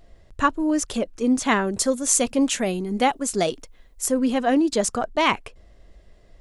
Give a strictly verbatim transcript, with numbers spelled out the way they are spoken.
Papa was kept in town till the second train and that was late, so we have only just got back.